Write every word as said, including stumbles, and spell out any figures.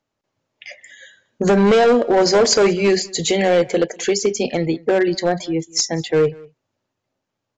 The mill was also used to generate electricity in the early twentieth century.